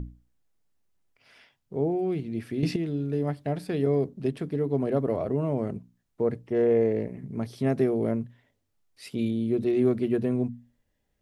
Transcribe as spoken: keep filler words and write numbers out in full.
Uy, difícil de imaginarse. Yo, de hecho, quiero como ir a probar uno, weón. Porque imagínate, weón, si yo te digo que yo tengo un